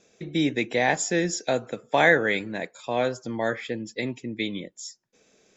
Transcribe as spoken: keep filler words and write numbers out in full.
It may be the gases of the firing that caused the Martians inconvenience.